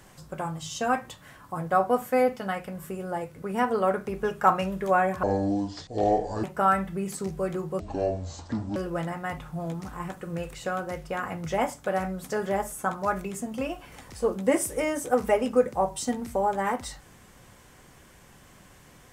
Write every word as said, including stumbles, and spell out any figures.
Put on a shirt on top of it, and I can feel like we have a lot of people coming to our house. I can't be super duper comfortable when I'm at home. I have to make sure that yeah, I'm dressed, but I'm still dressed somewhat decently. So this is a very good option for that.